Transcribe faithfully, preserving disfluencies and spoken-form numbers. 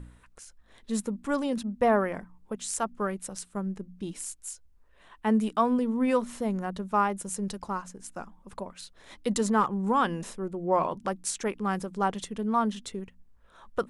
It is the brilliant barrier which separates us from the beasts. And the only real thing that divides us into classes, though, of course, it does not run through the world like straight lines of latitude and longitude, but